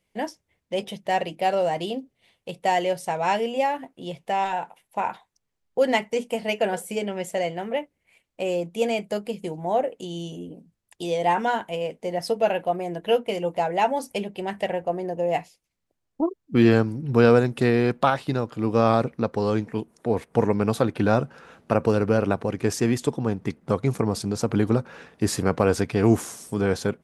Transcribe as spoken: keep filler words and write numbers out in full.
menos. De hecho, está Ricardo Darín, está Leo Sabaglia y está Fa, una actriz que es reconocida, no me sale el nombre. Eh, tiene toques de humor y, y de drama, eh, te la súper recomiendo. Creo que de lo que hablamos es lo que más te recomiendo que veas. Bien, voy a ver en qué página o qué lugar la puedo inclu- por, por lo menos alquilar para poder verla, porque sí he visto como en TikTok información de esa película y sí me parece que, uff, debe ser